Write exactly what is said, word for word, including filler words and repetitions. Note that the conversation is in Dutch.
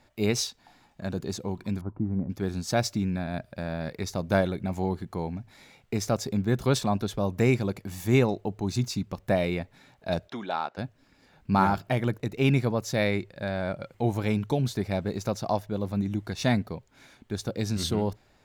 is. Uh, dat is ook in de verkiezingen in twintig zestien uh, uh, is dat duidelijk naar voren gekomen. Is dat ze in Wit-Rusland dus wel degelijk veel oppositiepartijen uh, toelaten. Maar ja. eigenlijk het enige wat zij uh, overeenkomstig hebben is dat ze af willen van die Lukashenko. Dus er is een mm-hmm. soort